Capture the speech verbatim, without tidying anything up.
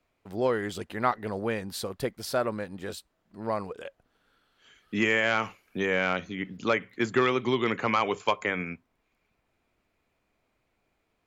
lawyers, like, you're not going to win, so take the settlement and just run with it. Yeah, yeah. You, like, is Gorilla Glue going to come out with fucking